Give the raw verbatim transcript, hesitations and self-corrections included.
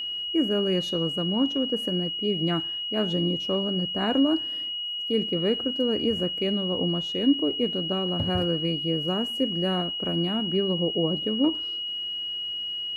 І залишила замочуватися на півдня. Я вже нічого не терла, тільки викрутила і закинула у машинку і додала гелевий засіб для прання білого одягу.